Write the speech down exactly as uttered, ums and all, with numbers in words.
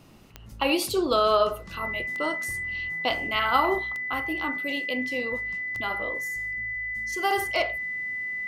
I used to love comic books, but now I think I'm pretty into novels. So that is it